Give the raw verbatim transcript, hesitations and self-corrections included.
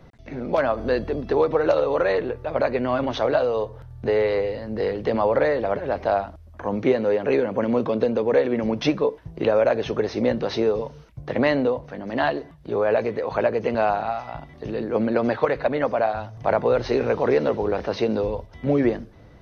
Bueno, te, te voy por el lado de Borré. La verdad que no hemos hablado de, del tema Borré. La verdad que la está rompiendo ahí en River. Me pone muy contento por él. Vino muy chico y la verdad que su crecimiento ha sido tremendo, fenomenal. Y ojalá que, ojalá que tenga los, los mejores caminos para, para poder seguir recorriendo, porque lo está haciendo muy bien.